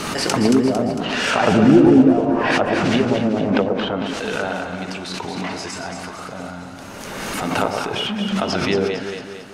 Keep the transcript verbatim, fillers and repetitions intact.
Also wir sind also wir wohnen in Deutschland äh, mit Rusko und das ist einfach äh, fantastisch. Also wir